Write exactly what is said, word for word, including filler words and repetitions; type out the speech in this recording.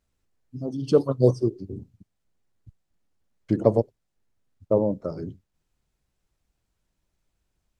A gente amanhece aqui. Fica à vo- fica à vontade.